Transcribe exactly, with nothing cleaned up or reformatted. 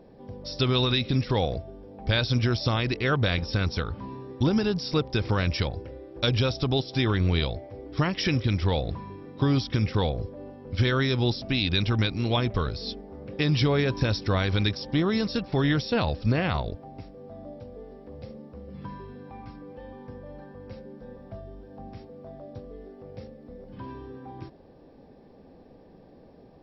stability control, passenger side airbag sensor, limited slip differential, adjustable steering wheel, traction control, cruise control, variable speed intermittent wipers. Enjoy a test drive and experience it for yourself now.